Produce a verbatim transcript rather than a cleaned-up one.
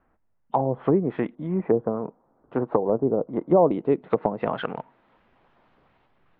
哦，所以你是医学生，就是走了这个也药理这这个方向是吗？